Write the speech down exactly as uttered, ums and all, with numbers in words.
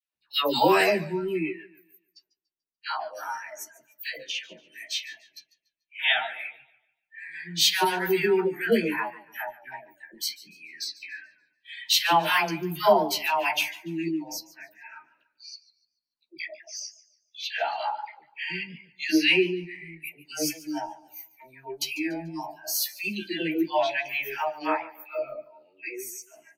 The boy who lived now lies in perpetual legend. Harry shall reveal really happened that night thirteen years ago. Shall I divulge how I truly lost my powers? Yes, shall I? You see, it was love from your dear mother, sweet Lily Potter gave her life for her only son.